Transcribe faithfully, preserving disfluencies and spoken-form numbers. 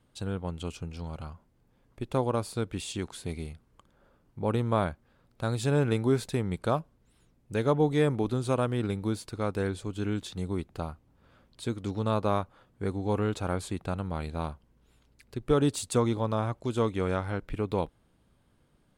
제일 먼저 존중하라. 피타고라스 비씨 육 세기. 머릿말, 당신은 링구이스트입니까? 내가 보기엔 모든 사람이 링구이스트가 될 소질을 지니고 있다. 즉 누구나 다 외국어를 잘할 수 있다는 말이다. 특별히 지적이거나 학구적이어야 할 필요도 없다.